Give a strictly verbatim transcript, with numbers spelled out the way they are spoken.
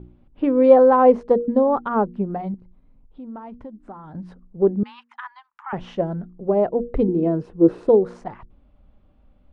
He realized that no argument he might advance would make an impression where opinions were so set.